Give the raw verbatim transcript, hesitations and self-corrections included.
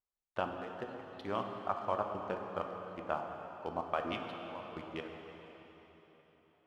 També té seccions a fora del terme de l'hospital, com a Pallís o a Fulleda.